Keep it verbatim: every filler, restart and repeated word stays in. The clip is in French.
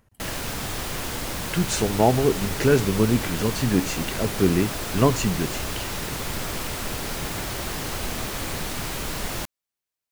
Toutes sont membres d'une classe de molécules antibiotiques appelée l'antibiotique.